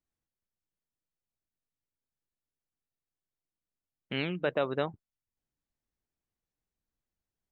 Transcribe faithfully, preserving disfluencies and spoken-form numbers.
हम्म, बताओ बताओ।